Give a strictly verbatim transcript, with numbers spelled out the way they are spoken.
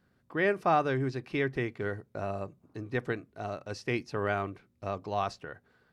grandfather, who was a caretaker uh, in different uh, estates around uh, Gloucester,